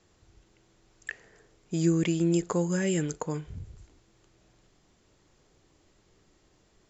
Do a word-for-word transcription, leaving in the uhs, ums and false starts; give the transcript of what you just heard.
юрий николаенко